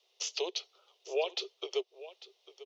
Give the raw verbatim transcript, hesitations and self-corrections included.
Understood what the what the